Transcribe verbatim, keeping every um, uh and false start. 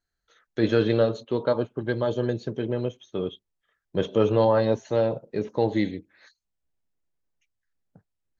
Para ir ao ginásio tu acabas por ver mais ou menos sempre as mesmas pessoas, mas depois não há essa, esse convívio.